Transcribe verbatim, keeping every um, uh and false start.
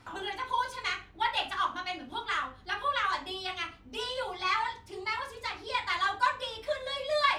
มึงเลยจะพูดใช่ไหมว่าเด็กจะออกมาเป็นเหมือนพวกเราแล้วพวกเราอ่ะดียังไงดีอยู่แล้วถึงแม้ว่าชีวิตจะเหี้ยแต่เราก็ดีขึ้นเรื่อย